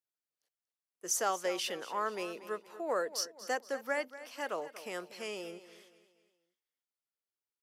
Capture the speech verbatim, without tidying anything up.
The Salvation Army reports that the Red Kettle campaign